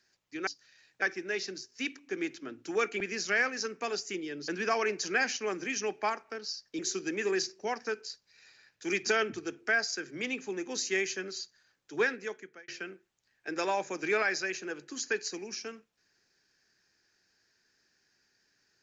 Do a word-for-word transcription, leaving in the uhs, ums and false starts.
The United Nations' deep commitment to working with Israelis and Palestinians and with our international and regional partners, including the Middle East Quartet, to return to the path of meaningful negotiations to end the occupation and allow for the realization of a two-state solution